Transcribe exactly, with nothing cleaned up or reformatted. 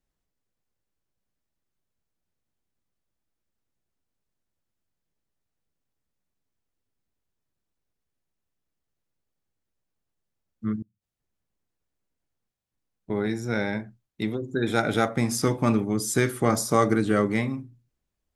Hum. Pois é. E você já, já pensou quando você for a sogra de alguém?